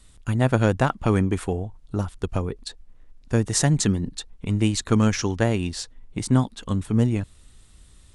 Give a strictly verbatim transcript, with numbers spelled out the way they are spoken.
"I never heard that poem before," laughed the poet, though the sentiment in these commercial days is not unfamiliar.